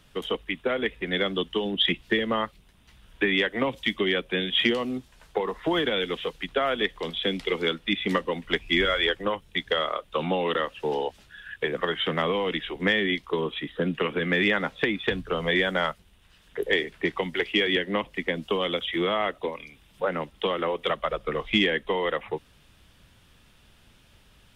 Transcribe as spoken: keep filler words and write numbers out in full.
los hospitales, generando todo un sistema de diagnóstico y atención por fuera de los hospitales, con centros de altísima complejidad diagnóstica, tomógrafo, eh, resonador y sus médicos, y centros de mediana, seis centros de mediana este, complejidad diagnóstica en toda la ciudad, con, bueno, toda la otra aparatología, ecógrafo,